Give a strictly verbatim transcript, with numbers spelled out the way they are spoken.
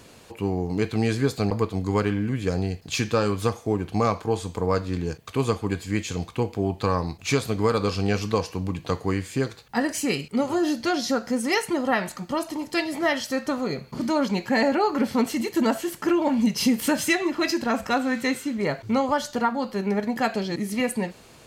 Это мне известно, об этом говорили люди, они читают, заходят, мы опросы проводили, кто заходит вечером, кто по утрам. Честно говоря, даже не ожидал, что будет такой эффект. Алексей, ну вы же тоже человек известный в Раменском, просто никто не знает, что это вы. Художник, аэрограф, он сидит у нас и скромничает, совсем не хочет рассказывать о себе. Но ваша работа наверняка тоже известная.